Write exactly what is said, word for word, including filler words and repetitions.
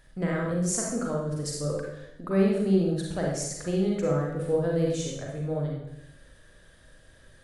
Now, in the second column of this book, a grave meaning was placed, clean and dry, before her ladyship every morning.